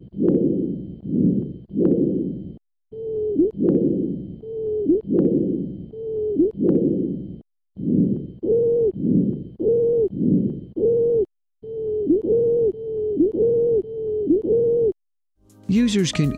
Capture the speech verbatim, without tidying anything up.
Users can